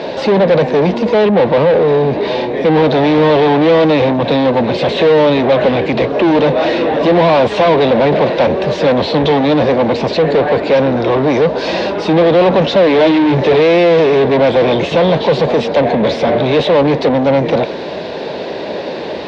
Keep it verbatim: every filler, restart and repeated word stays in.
Sí, una característica del MOPA, ¿no? eh, hemos tenido reuniones, hemos tenido conversaciones, igual con arquitectura, y hemos avanzado, que es lo más importante. O sea, no son reuniones de conversación que después quedan en el olvido, sino que todo lo contrario, hay un interés eh, de materializar las cosas que se están conversando, y eso para mí es tremendamente